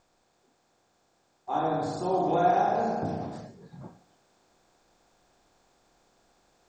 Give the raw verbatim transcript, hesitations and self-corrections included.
I am so glad